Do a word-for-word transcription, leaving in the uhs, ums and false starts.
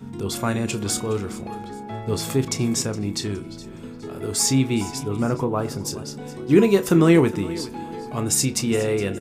those financial disclosure forms, those fifteen seventy-twos, uh, those C Vs, those medical licenses. You're going to get familiar with these on the C T A and